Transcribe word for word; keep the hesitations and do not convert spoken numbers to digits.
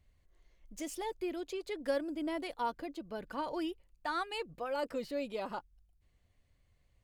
जिसलै तिरुचि च गर्म दिनै दे आखर च बरखा होई तां में बड़ा खुश होई गेआ हा।